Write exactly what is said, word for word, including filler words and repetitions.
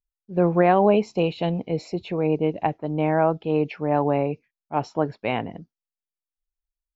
The railway station is situated at the narrow gauge railway Roslagsbanen.